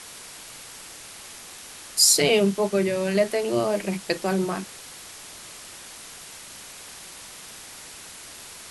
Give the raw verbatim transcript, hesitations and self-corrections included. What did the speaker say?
Sí, un poco. Yo le tengo el respeto al mar.